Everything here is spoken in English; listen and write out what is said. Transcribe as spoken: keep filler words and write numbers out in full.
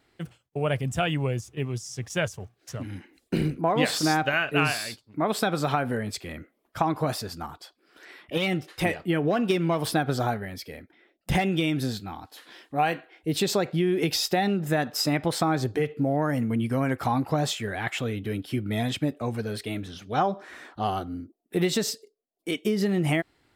but what I can tell you was it was successful. So Marvel yes, Snap that, is I, Marvel Snap is a high variance game. Conquest is not. And ten, yeah. you know, one game Marvel Snap is a high variance game. ten games is not, right? It's just like you extend that sample size a bit more, and when you go into Conquest, you're actually doing cube management over those games as well. Um, it is just, it is an inherent